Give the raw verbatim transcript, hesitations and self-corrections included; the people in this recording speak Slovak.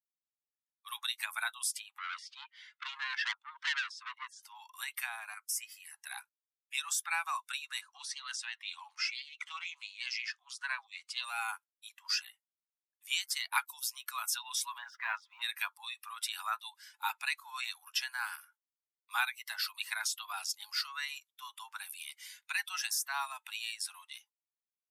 Rubrika V radosti i povesti prináša pútavé svedectvo lekára psychiatra. Vyrozprával príbeh o sile svätých homší, ktorými Ježiš uzdravuje telá i duše. Viete, ako vznikla celoslovenská zbierka Boj proti hladu a pre koho je určená? Margita Šumichrastová z Nemšovej to dobre vie, pretože stála pri jej zrode.